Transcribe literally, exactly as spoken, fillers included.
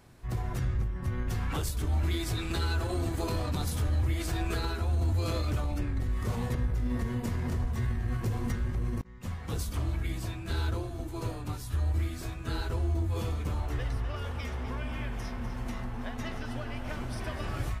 My stories are not over, my stories are not over, don't go. My stories are not over, my stories are not over, don't go. This bloke is brilliant, and this is when he comes to life.